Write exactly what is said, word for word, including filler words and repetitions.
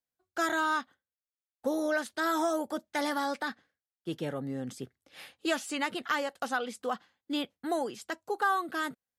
Makkaraa! Kuulostaa houkuttelevalta, Kikero myönsi. Jos sinäkin aiot osallistua, niin muista kuka onkaan